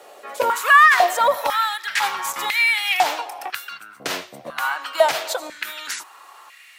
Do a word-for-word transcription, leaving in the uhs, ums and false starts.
Tried so hard to understand. I've got to